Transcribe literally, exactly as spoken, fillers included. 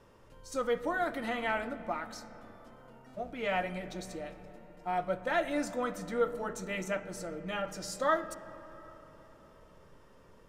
So Vaporeon can hang out in the box. Won't be adding it just yet. Uh, but that is going to do it for today's episode. Now to start